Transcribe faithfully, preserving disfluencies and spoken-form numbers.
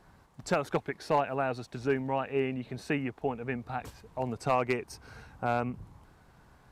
The telescopic sight allows us to zoom right in. You can see your point of impact on the target. Um,